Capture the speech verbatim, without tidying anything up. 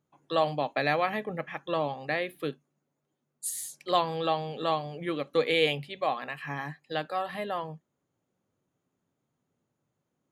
ลองบอกไปแล้วว่าให้คุณพักลองได้ฝึก ส ลอง ลอง ลองอยู่กับตัวเองที่บอกอะนะคะ แล้วก็ให้ลอง